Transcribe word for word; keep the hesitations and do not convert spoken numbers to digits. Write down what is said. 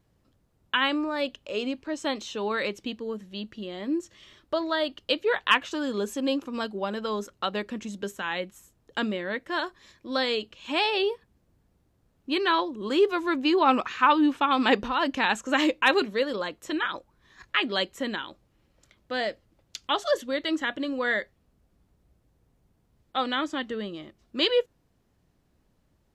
I'm like eighty percent sure it's people with V P Ns. But like, if you're actually listening from like one of those other countries besides America, like, hey, you know, leave a review on how you found my podcast, because I, I would really like to know. I'd like to know. But also, this weird thing's happening where, oh, now it's not doing it. Maybe if